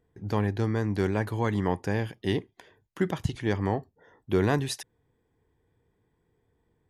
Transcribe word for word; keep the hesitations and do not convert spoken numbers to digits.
dans les domaines de l'agroalimentaire et, plus particulièrement, de l'industrie.